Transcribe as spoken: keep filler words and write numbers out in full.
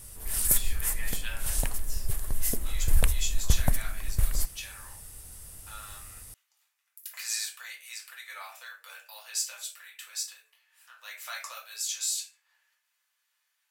Fight Club is just